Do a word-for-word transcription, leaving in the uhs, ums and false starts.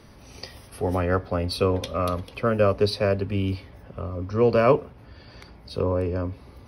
for my airplane. So um, turned out this had to be uh, drilled out. So I um,